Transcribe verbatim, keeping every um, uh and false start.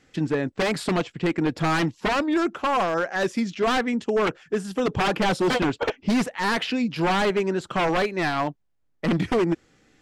And thanks so much for taking the time from your car as he's driving to work. This is for the podcast listeners. He's actually driving in his car right now and doing